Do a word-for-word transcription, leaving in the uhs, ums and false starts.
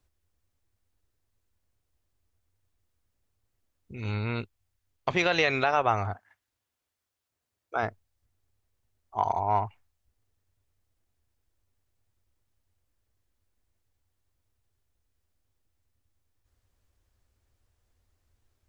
อืมเอาพี่ก็เรียนลาดกระบังฮะไม่อ๋อ